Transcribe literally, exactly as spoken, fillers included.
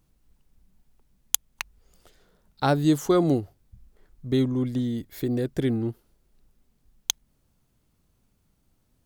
Aviefue mo be luli fenêtre nu.